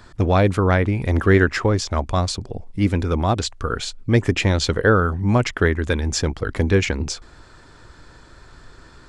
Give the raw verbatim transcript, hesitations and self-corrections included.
The wide variety and greater choice now possible, even to the modest purse, make the chance of error much greater than in simpler conditions.